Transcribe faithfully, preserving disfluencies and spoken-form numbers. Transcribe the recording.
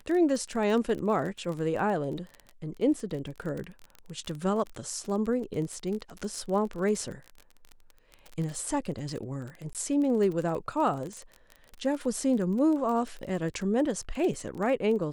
During this triumphant march over the island, an incident occurred which developed the slumbering instinct of the swamp racer. In a second, as it were, and seemingly without cause, Jeff was seen to move off at a tremendous pace at right angles